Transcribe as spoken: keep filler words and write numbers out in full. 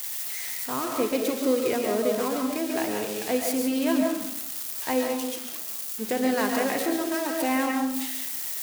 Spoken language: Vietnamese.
Đó, thì cái chung cư chị đang ở thì nó liên kết lại a xê bê á, A, cho nên là cái lãi suất nó khá là cao.